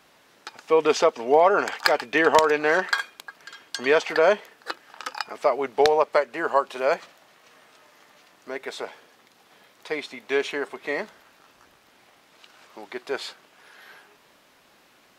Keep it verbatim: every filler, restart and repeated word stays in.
I filled this up with water and I got the deer heart in there from yesterday. I thought we'd boil up that deer heart today. Make us a tasty dish here if we can. We'll get this